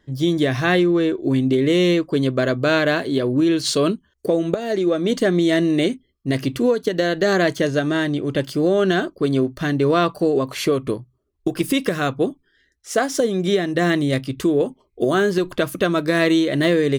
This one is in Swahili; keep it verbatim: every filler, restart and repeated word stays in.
Jinja Highway uendelee kwenye barabara ya Wilson kwa umbali wa mita mia nne na kituo cha daladala cha zamani utakiona kwenye upande wako wa kushoto. Ukifika hapo, sasa ingia ndani ya kituo uanze kutafuta magari yanayoelekea